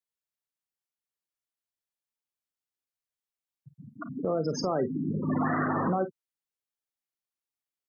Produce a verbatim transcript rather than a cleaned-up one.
So as I say, no